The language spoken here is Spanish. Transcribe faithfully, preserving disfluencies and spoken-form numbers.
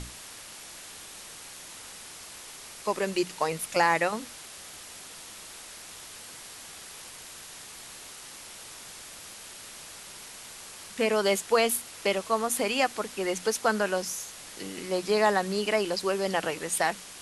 Cobro en bitcoins, claro. Pero después, pero ¿cómo sería? Porque después cuando los le llega la migra y los vuelven a regresar.